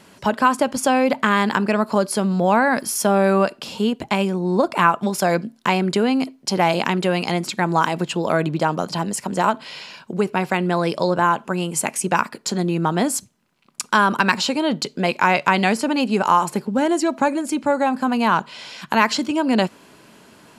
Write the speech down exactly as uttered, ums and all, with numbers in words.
podcast episode, and I'm going to record some more, so keep a lookout. Also, I am doing today, I'm doing an Instagram live, which will already be done by the time this comes out, with my friend Millie, all about bringing sexy back to the new mamas. Um, I'm actually going to make, I, I know so many of you have asked, like, when is your pregnancy program coming out? And I actually think I'm going to